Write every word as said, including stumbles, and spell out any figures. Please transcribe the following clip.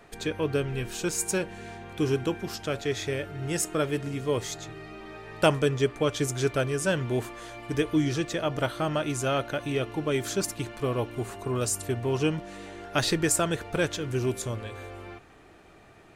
ode mnie wszyscy, którzy dopuszczacie się niesprawiedliwości. Tam będzie płacz i zgrzytanie zębów, gdy ujrzycie Abrahama, Izaaka i Jakuba i wszystkich proroków w Królestwie Bożym, a siebie samych precz wyrzuconych.